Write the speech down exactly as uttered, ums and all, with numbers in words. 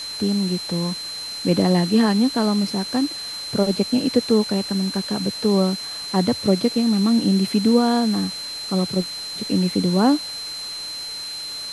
tim gitu. Beda lagi halnya kalau misalkan proyeknya itu tuh kayak teman kakak betul. Ada proyek yang memang individual. Nah, kalau proyek individual